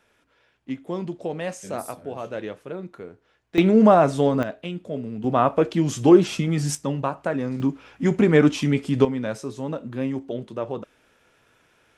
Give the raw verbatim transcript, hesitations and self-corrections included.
E quando começa a porradaria franca, tem uma zona em comum do mapa que os dois times estão batalhando e o primeiro time que domina essa zona ganha o ponto da rodada.